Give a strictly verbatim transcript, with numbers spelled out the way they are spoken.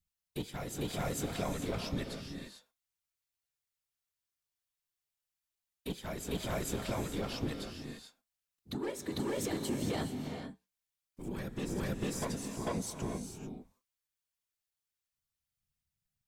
Ich heiße, ich heiße Claudia Schmidt. Ich heiße, ich heiße Claudia Schmidt. D'où est-ce que, d'où est-ce que tu viens? Woher bist, woher bist, kommst du?